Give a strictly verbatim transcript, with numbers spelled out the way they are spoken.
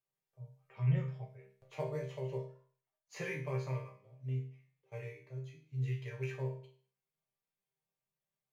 당뇨 포배 초배 초소 쓰레기 발산하는 니 다리가 인지 개고 싶어